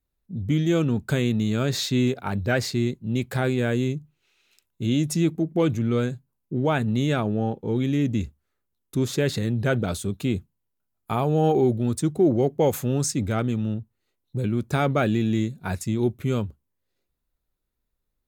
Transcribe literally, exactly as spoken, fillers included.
bílíọ̀nù kan ènìyàn ṣe àdáṣe ní kárí ayé, èyí tí púpọ̀ jùlọ wà ní àwọn orílẹ̀-èdè tó ṣẹ̀ṣẹ̀ ń dàgbà sókè. Àwọn oògùn tí kò wọ́pọ̀ fún sìgá mímu pẹ̀lú tábà líle àti opium.